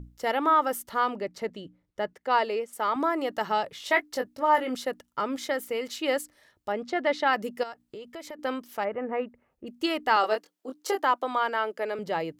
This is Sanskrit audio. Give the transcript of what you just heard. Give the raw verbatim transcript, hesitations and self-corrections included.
चरमावस्थां गच्छति, तत्काले सामान्यतः षट्चत्वारिंशत् अंश सेल्सियस् पञ्चदशाधिक एकशतं फैरन्हैट् इत्येतावत् उच्चतापमानाङ्कनं जायते।